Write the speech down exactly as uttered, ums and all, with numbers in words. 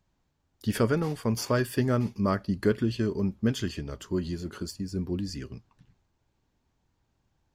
Die Verwendung von zwei Fingern mag die göttliche und menschliche Natur Jesu Christi symbolisieren.